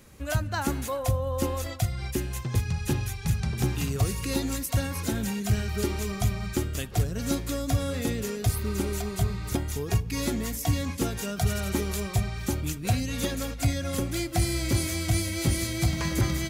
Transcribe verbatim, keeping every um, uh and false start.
gran tambor. Y hoy que no estás a mi lado, recuerdo cómo eres tú, porque me siento acabado, vivir ya no quiero vivir.